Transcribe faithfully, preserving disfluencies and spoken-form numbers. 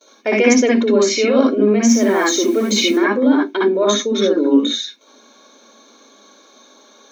Aquesta actuació només serà subvencionable en boscos adults.